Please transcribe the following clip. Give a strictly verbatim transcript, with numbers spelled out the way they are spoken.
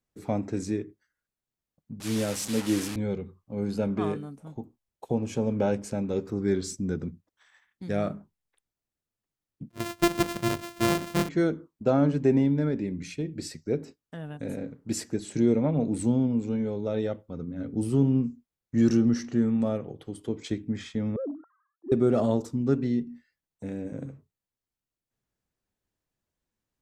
fantezi dünyasında geziniyorum. O yüzden bir Anladım. ko- konuşalım, belki sen de akıl verirsin dedim. Hı hı. Ya çünkü daha önce deneyimlemediğim bir şey bisiklet. Evet. Ee, bisiklet sürüyorum ama uzun uzun yollar yapmadım. Yani uzun yürümüşlüğüm var, otostop çekmişliğim var. Bir de böyle altında bir e,